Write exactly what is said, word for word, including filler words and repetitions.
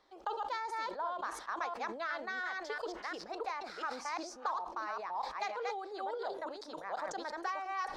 ต้องแก้สี่รอบอะหมายถึงงานหน้าที่คุณขิมให้แกทำชิ้นต่อไปอะแกก็รู้นี่ว่าเดี๋ยวคุณขิมเขาจะมาแก้